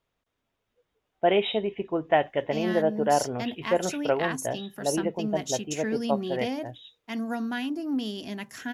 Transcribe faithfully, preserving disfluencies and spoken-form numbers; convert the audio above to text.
Per eixa dificultat que tenim de d'aturar-nos i fer-nos preguntes, la vida contemplativa té pocs adeptes.